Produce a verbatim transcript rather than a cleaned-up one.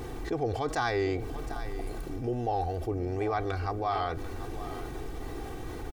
คือผมเข้าใจมุมมองของคุณวิวัฒน์นะครับว่า